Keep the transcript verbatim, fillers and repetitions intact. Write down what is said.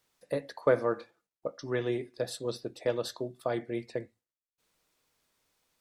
It quivered, but really this was the telescope vibrating.